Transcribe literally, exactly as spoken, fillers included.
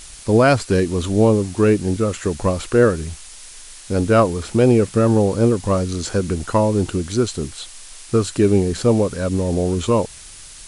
The last date was one of great industrial prosperity, and doubtless many ephemeral enterprises had been called into existence, thus giving a somewhat abnormal result.